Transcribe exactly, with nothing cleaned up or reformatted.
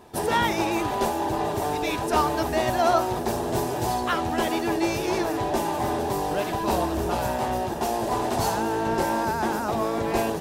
Say, if it's on the middle, I'm ready to leave, ready for the fight.